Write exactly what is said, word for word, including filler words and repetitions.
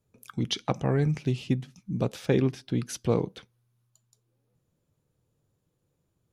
which apparently hit but failed to explode.